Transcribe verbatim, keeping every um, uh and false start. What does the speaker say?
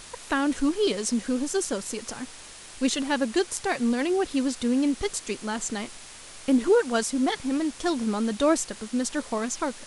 found who he is and who his associates are. We should have a good start in learning what he was doing in Pitt Street last night, and who it was who met him and killed him on the doorstep of Mister Horace Harker.